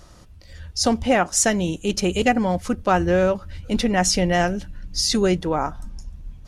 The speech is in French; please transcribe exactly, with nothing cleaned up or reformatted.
Son père, Sonny, était également footballeur international suédois.